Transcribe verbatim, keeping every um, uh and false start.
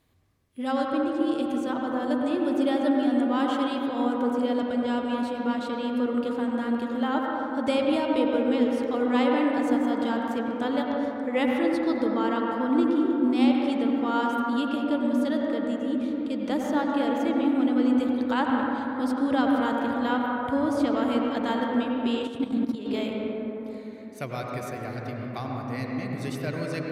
रावलपिंडी की एहतसाब अदालत ने वज़ीर-ए-आज़म मियां नवाज शरीफ और वज़ीर-ए-आला पंजाब मियां शहबाज शरीफ और उनके ख़ानदान के खिलाफ हुदैबिया पेपर मिल्स और रायबंड असासा जात से मुतल्लिक़ रेफरेंस को दोबारा खोलने की नैब की दरख्वास्त ये कहकर मुस्तरद कर दी थी कि दस साल के अरसे में होने वाली तहक़ीक़ात में मज़कूरा अफराद के खिलाफ ठोस शवाहिद अदालत में पेश नहीं किए गए। सवात के सयाहती मकाम मदैन में गुज़िश्ता रोज़